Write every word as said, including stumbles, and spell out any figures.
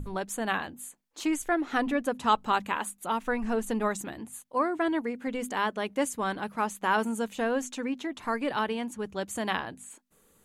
Lips and Ads. Choose from hundreds of top podcasts offering host endorsements, or run a reproduced ad like this one across thousands of shows to reach your target audience with Lips and Ads.